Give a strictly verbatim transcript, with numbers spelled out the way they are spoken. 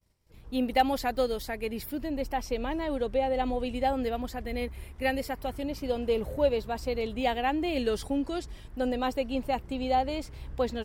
Y invitamos a todos a que disfruten de esta Semana Europea de la Movilidad, donde vamos a tener grandes actuaciones y donde el jueves va a ser el día grande en Los Juncos, donde más de quince actividades pues nos